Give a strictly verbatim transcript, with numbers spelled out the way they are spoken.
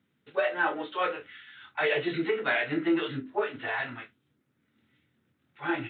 wet now. It won't start. I, I just didn't think about it. I didn't think it was important, Dad. I'm like, Brian,